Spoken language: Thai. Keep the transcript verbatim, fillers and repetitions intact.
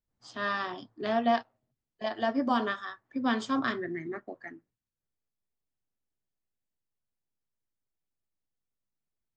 ใช่แล้วแล้วแล้วแล้วพี่บอลนะคะพี่บอลชอบอ่านแบบไหนมากกว่ากัน